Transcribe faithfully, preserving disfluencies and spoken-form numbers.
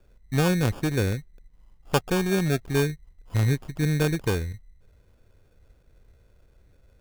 মই নাচিলে সকলোৱে মোক লৈ হাঁহি চিটিন্দালি কৰে।